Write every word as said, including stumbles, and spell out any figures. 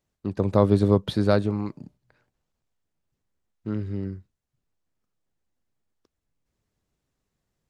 Então talvez eu vou precisar de um. Uhum.